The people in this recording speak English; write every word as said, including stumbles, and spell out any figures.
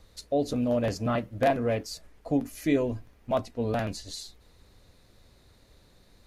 also known as night bannerets, could fill multiple lances.